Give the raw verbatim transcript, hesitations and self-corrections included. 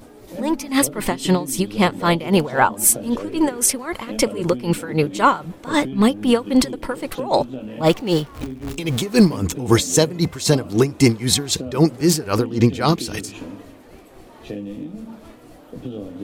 LinkedIn has professionals you can't find anywhere else, including those who aren't actively looking for a new job, but might be open to the perfect role, like me. In a given month, over seventy percent of LinkedIn users don't visit other leading job sites.